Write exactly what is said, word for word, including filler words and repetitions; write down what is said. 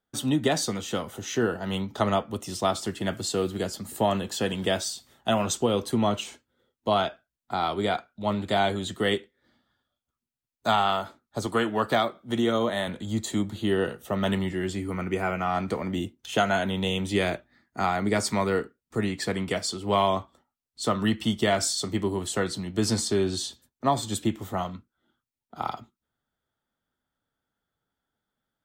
some new guests on the show for sure. I mean, coming up with these last thirteen episodes, we got some fun, exciting guests. I don't want to spoil too much, but uh, we got one guy who's great, uh, has a great workout video and YouTube here from Mendham, New Jersey, who I'm going to be having on. Don't want to be shouting out any names yet. Uh, and we got some other pretty exciting guests as well. Some repeat guests, some people who have started some new businesses, and also just people from uh,